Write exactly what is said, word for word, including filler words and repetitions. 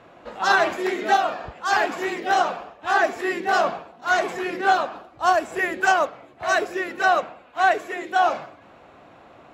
I see dub, I see dub, I see dub, I see dub, I see dub, I see dub, I see dub.